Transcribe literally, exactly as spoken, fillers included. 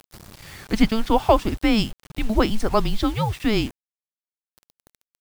而且征收耗水费并不会影响到民生用水。